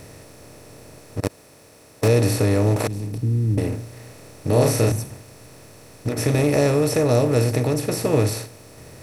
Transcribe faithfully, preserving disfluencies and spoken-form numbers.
Sério, isso aí é uma coisa que. Nossa, não sei nem. É, eu sei lá, o Brasil tem quantas pessoas?